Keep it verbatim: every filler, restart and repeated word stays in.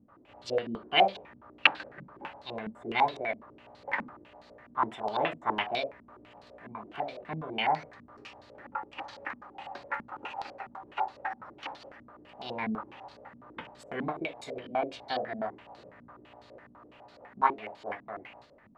J D Quick, and cement it onto the lifetime of it, and then put it in there, and cement it to the edge of the binder flipper.